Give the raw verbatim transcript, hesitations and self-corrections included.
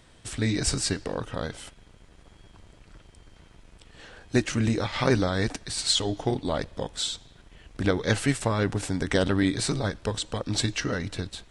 briefly as a zip archive. Literally, a highlight is a so-called lightbox. Below every file within the gallery is a lightbox button situated.